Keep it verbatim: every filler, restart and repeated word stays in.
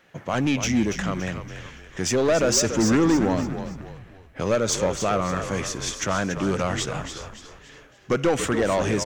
I need you to come in, because he'll let us, if we really want, he'll let us fall flat on our faces, trying to do it ourselves. But don't forget all his